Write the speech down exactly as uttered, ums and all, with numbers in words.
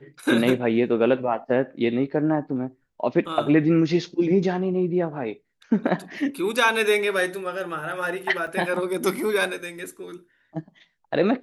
कि नहीं भाई ये तो गलत बात है, ये नहीं करना है तुम्हें। और फिर हाँ। अगले दिन मुझे स्कूल ही जाने नहीं दिया भाई। तो क्यों जाने देंगे भाई? तुम अगर मारा मारी की बातें करोगे तो क्यों जाने देंगे स्कूल? अरे मैं